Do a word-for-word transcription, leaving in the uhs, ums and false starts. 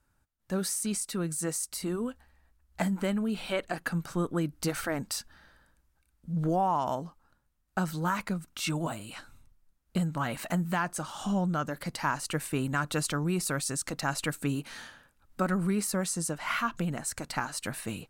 those cease to exist too. And then we hit a completely different wall of lack of joy in life. And that's a whole nother catastrophe, not just a resources catastrophe, but a resources of happiness catastrophe.